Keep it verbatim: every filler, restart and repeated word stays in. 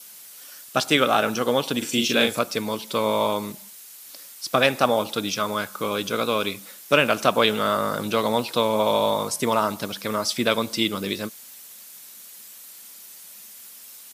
particolare, è un gioco molto difficile, infatti è molto spaventa molto, diciamo, ecco, i giocatori, però in realtà poi è, una, è un gioco molto stimolante perché è una sfida continua, devi sempre